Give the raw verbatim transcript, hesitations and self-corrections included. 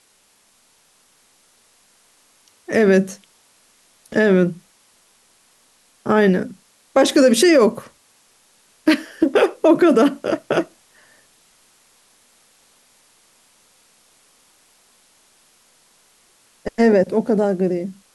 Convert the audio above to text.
Evet. Evet. Aynen. Başka da bir şey yok. O kadar. Evet, o kadar gri.